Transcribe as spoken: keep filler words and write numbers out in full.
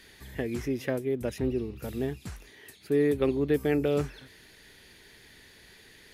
हैगी सी इच्छा के दर्शन जरूर करने। सो ये गंगू दे पिंड